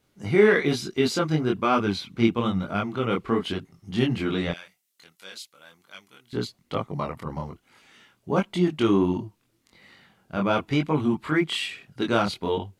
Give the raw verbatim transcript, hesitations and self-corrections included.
Here is is something that bothers people, and I'm going to approach it gingerly, I confess, but I'm I'm going to just talk about it for a moment. What do you do about people who preach the gospel